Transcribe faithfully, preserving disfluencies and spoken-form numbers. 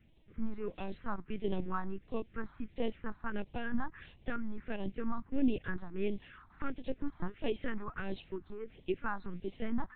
Nireo sarobedina hoan'ny kopra sy tetra fanapahana tamin'ny farany teo manko ny andramena. Fantatra kosa fa isan'ireo hazo voagery efa azo ampiasaina